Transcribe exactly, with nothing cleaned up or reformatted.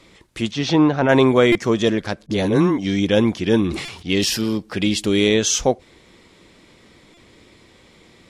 빛이신 하나님과의 교제를 갖게 하는 유일한 길은 예수 그리스도의 속